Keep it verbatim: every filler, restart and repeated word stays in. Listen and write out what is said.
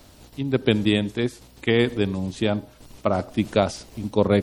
independientes que denuncian prácticas incorrectas.